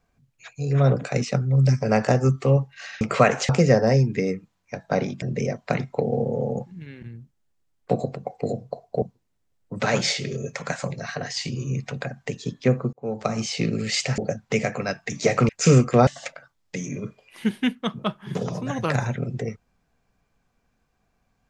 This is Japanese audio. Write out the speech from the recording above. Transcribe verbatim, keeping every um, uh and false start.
今の会社もだから鳴かずと食われちゃうわけじゃないんで、やっぱり、なんで、やっぱりこう、うん。ポコポコポコポコ、買収とかそんな話とかって結局こう買収した方がでかくなって逆に続くわとかっていうのもなんかあるんで。